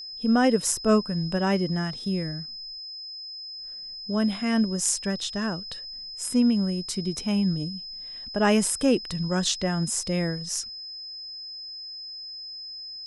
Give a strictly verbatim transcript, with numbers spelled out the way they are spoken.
He might have spoken, but I did not hear. One hand was stretched out, seemingly to detain me, but I escaped and rushed downstairs.